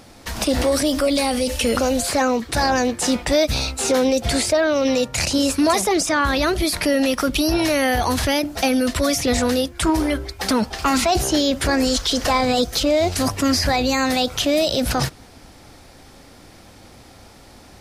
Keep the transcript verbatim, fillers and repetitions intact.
C'est pour rigoler avec eux. Comme ça, on parle un petit peu. Si on est tout seul, on est triste. Moi, ça me sert à rien puisque mes copines, euh, en fait, elles me pourrissent la journée tout le temps. En fait, c'est pour discuter avec eux, pour qu'on soit bien avec eux et pour